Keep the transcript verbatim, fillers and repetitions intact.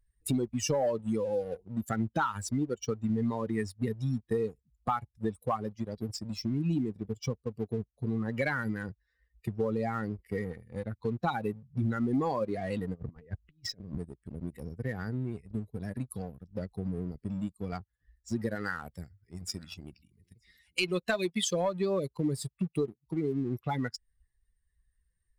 episodio di fantasmi, perciò di memorie sbiadite, parte del quale è girato in sedici millimetri, perciò proprio con, con una grana che vuole anche eh, raccontare di una memoria. Elena ormai a Pisa, non vede più l'amica da tre anni e dunque la ricorda come una pellicola sgranata in sedici millimetri. E l'ottavo episodio è come se tutto, come un climax